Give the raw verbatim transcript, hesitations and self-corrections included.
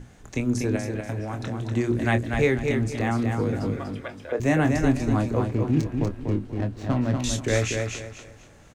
things that I, I want them to do, and I've pared things down for them. But then I'm thinking like, okay, these poor kids had so much stress